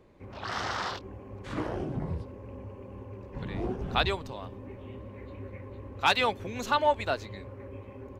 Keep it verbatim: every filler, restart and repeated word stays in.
그래 가디언부터 가. 가디언 공삼업이다 지금.